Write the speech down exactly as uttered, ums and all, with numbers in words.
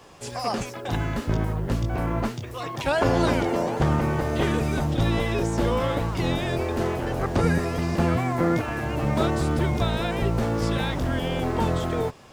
Like cut loose. In the place you're in. The place you're in. Much to my chagrin. Much to